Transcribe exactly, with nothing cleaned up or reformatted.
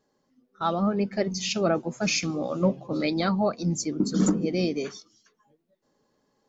habaho n'ikarita ishobora gufasha umuntu kumenya aho inzibutso ziherereye